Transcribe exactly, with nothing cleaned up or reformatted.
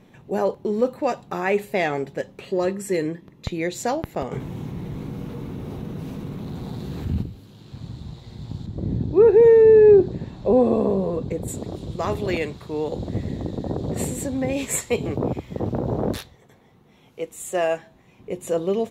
Well, look what I found that plugs in to your cell phone. Woohoo! Oh, it's lovely and cool. This is amazing. It's uh, it's a little